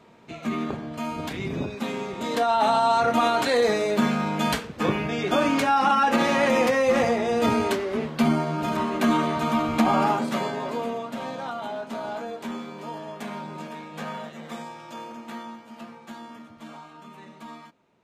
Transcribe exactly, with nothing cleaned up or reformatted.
মাঝে বন্দী হইয়া রে